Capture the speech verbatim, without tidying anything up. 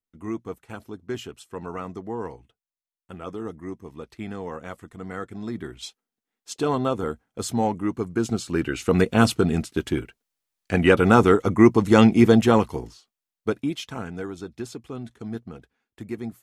a group of Catholic bishops from around the world, another a group of Latino or African American leaders, still another a small group of business leaders from the Aspen Institute, and yet another a group of young evangelicals. But each time there is a disciplined commitment to giving